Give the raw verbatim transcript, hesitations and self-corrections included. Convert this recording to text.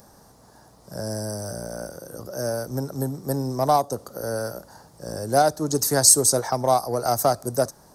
من من من مناطق لا توجد فيها السوسة الحمراء والآفات بالذات